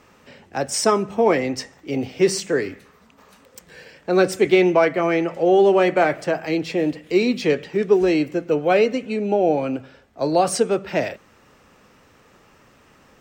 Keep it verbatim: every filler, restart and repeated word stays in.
at some point in history. And let's begin by going all the way back to ancient Egypt, who believed that the way that you mourn a loss of a pet